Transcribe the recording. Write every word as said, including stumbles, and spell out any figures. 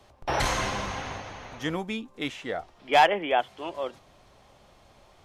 जनूबी एशिया ग्यारह रियासतों और